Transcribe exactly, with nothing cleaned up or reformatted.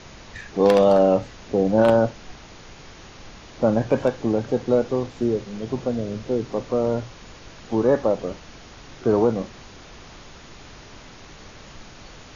Joda, suena tan espectacular este plato, sí, es un acompañamiento de papa, puré de papa. Pero bueno,